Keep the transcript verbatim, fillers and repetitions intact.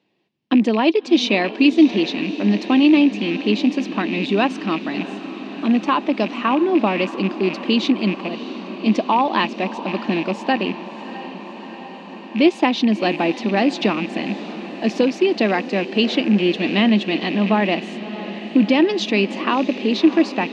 I'm delighted to share a presentation from the twenty nineteen Patients as Partners U S Conference on the topic of how Novartis includes patient input into all aspects of a clinical study. This session is led by Therese Johnson, Associate Director of Patient Engagement Management at Novartis, who demonstrates how the patient perspective